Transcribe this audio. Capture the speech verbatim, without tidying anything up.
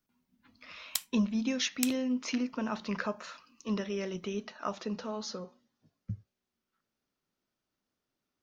In Videospielen zielt man auf den Kopf, in der Realität auf den Torso.